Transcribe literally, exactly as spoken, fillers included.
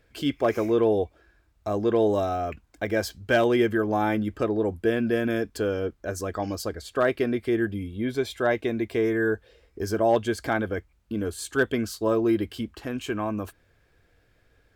keep like a little, a little, uh, I guess, belly of your line. You put a little bend in it to, as like almost like a strike indicator. Do you use a strike indicator? Is it all just kind of a, you know, stripping slowly to keep tension on the